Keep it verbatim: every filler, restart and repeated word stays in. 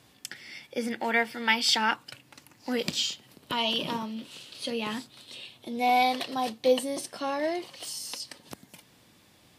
is an order from my shop, which I, um, so yeah. And then my business cards.